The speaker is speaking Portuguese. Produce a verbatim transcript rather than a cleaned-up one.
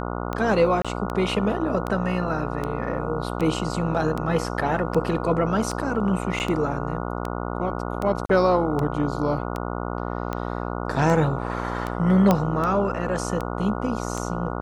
Cara, eu acho que o peixe é melhor também lá, velho. É, os peixezinhos mais, mais caros, porque ele cobra mais caro no sushi lá, né? Quanto, quanto que é lá o rodízio lá? Cara, no normal era setenta e cinco.